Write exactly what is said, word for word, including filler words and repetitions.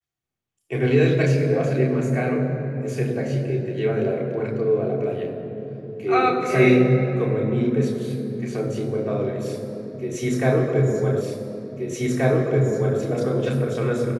En realidad el taxi que te va a salir más caro es el taxi que te lleva del aeropuerto a la playa, que te Ok. sale como en mil pesos, que son cincuenta dólares. Que sí es caro, pero bueno, s- que sí es caro, pero bueno, si vas con muchas personas,